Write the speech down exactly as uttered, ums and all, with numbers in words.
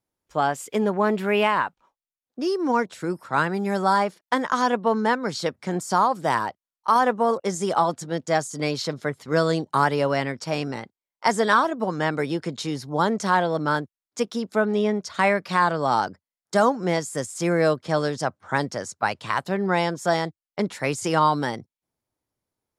Plus, in the Wondery app. Need more true crime in your life? An Audible membership can solve that. Audible is the ultimate destination for thrilling audio entertainment. As an Audible member, you could choose one title a month to keep from the entire catalog. Don't miss The Serial Killer's Apprentice by Katherine Ramsland and Tracy Ullman.